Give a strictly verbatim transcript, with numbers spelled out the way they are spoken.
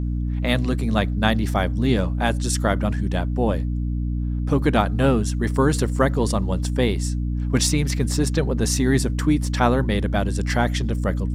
and looking like ninety-five Leo as described on Who Dat Boy. Polka dot nose refers to freckles on one's face, which seems consistent with a series of tweets Tyler made about his attraction to freckled